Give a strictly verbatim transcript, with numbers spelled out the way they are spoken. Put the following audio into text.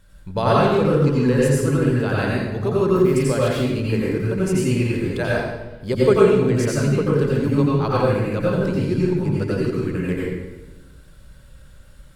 பாலிய பருவத்தில் உள்ள சிறுவர்களுக்கான முகப்பொரு ஃபேஸ் வாஷை நீங்கள் விற்பனை செய்கிறீர்கள் என்றால் எப்படி உங்கள் சந்தைப்படுத்துதல் யுகம் அவர்களின் கவனத்தை ஈர்க்கும் என்பதை குறிப்பிடுங்கள்.